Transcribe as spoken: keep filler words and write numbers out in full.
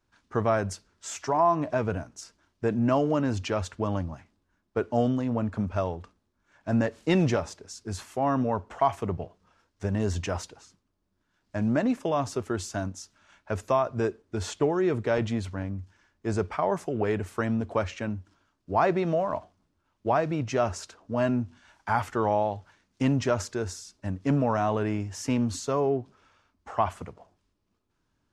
provides strong evidence that no one is just willingly, but only when compelled, and that injustice is far more profitable than is justice. And many philosophers since have thought that the story of Gaiji's ring is a powerful way to frame the question, why be moral? Why be just when, after all, injustice and immorality seem so profitable?